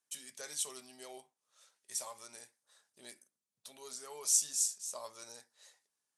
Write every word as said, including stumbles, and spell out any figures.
tu es allé sur le numéro, et ça revenait. Et mais ton dos zéro, six, ça revenait.